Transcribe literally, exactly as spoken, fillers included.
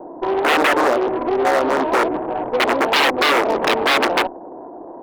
nuevamente